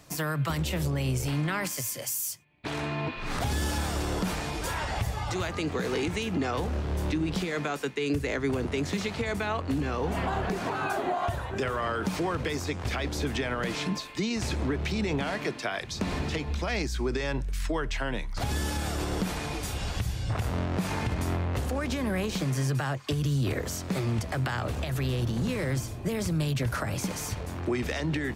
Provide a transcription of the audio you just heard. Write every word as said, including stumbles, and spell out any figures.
are a bunch of lazy narcissists. Do I think we're lazy? No. Do we care about the things that everyone thinks we should care about? No. There are four basic types of generations. These repeating archetypes take place within four turnings. Four generations is about eighty years, and about every eighty years, there's a major crisis. We've entered